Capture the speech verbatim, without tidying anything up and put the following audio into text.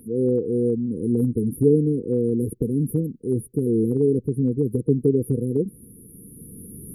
Eh, eh, la intención o eh, la esperanza es que a lo largo de los próximos días, ya con todo cerrado,